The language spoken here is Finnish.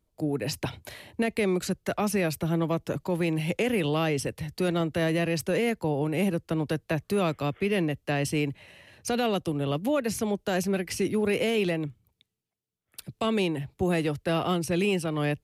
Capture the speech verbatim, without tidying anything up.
tehokkuudesta. Näkemykset asiastahan ovat kovin erilaiset. Työnantajajärjestö E K on ehdottanut, että työaikaa pidennettäisiin sadalla tunnilla vuodessa, mutta esimerkiksi juuri eilen P A Min puheenjohtaja Ann Selin sanoi, että